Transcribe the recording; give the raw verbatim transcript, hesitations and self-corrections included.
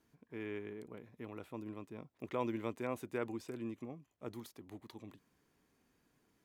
Et, ouais, et on l'a fait en deux mille vingt et un. Donc là, en deux mille vingt et un, c'était à Bruxelles uniquement. À Doel, c'était beaucoup trop compliqué.